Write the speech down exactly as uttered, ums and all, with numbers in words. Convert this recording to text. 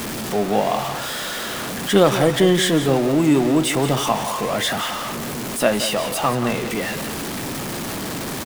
不过，这还真是个无欲无求的好和尚，在小仓那边。